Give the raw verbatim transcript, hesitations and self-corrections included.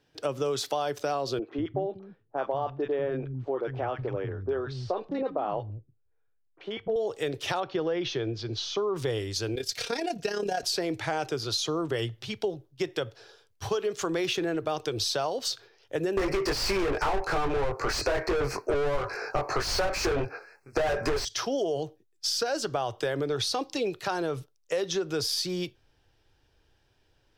of those five thousand people have opted in for the calculator. There's something about people and calculations and surveys, and it's kind of down that same path as a survey. People get to put information in about themselves, and then they get to see an outcome or a perspective or a perception that this tool says about them, and there's something kind of edge of the seat